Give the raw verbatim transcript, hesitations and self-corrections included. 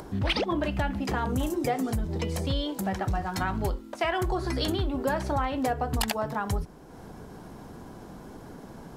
untuk memberikan vitamin dan menutrisi batang-batang rambut. Serum khusus ini juga selain dapat membuat rambut